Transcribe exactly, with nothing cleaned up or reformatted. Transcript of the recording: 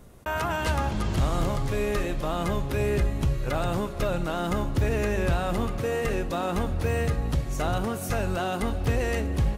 बाहों पे बाहों पे राहों पनाहों पे, आहों पे बाहों पे, साहों सलाहों पे।